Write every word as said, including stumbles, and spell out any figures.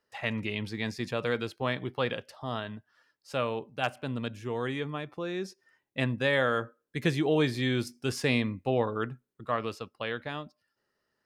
ten games against each other at this point. We played a ton. So that's been the majority of my plays. And there, because you always use the same board, regardless of player count,